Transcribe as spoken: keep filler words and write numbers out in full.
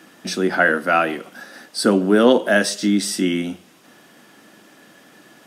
potentially higher value. So will S G C